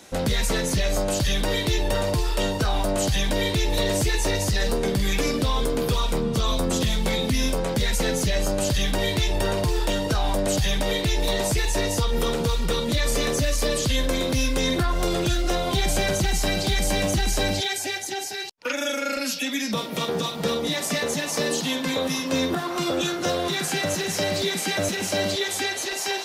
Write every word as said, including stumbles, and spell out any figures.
Yes, yes, yes, je t'ai mis les temps, je t'ai mis les yes, yes, yes, yes, mis les temps, temps, temps, je t'ai mis les yes, yes, yes, je t'ai mis les temps, je t'ai mis les yes, yes, yes, top, top, top, top, yes, yes, yes, je t'ai mis les temps, yes, yes, yes, yes, yes, yes, yes, yes, yes, yes, je t'ai mis les top, top, top, top, yes, yes, yes, je t'ai mis les temps, yes, yes, yes, yes, yes, yes, yes, yes, yes, yes.